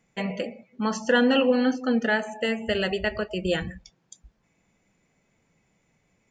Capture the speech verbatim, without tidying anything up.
mostrando algunos contrastes de la vida cotidiana.